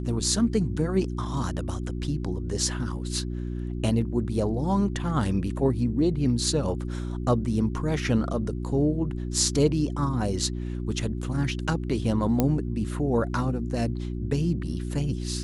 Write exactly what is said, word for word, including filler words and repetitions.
There was something very odd about the people of this house, and it would be a long time before he rid himself of the impression of the cold, steady eyes which had flashed up to him a moment before out of that baby face.